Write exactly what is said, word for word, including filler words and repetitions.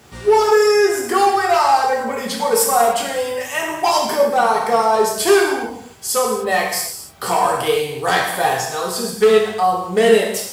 What is going on, everybody? It's your boy Slab Train, and welcome back, guys, to some next Car Game Wreckfest. Now, this has been a minute